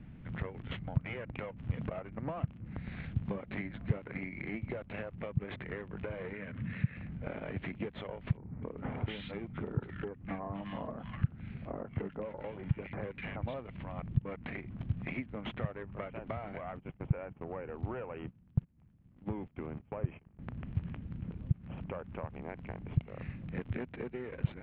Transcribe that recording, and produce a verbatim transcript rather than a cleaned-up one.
Control this morning. He hadn't talked to me about it in a month, but he's got he he got to have publicity every day, and uh, if he gets off of uh, Sihanouk or Vietnam or or Gogol, he's got to have some other front. But he he's going to start everybody to buy. Well, I was just going to say that's the way to really move to inflation. Start talking that kind of stuff. It it it is.